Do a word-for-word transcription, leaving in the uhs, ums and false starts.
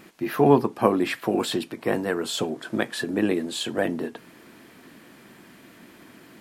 Before the Polish forces began their assault, Maximilian surrendered.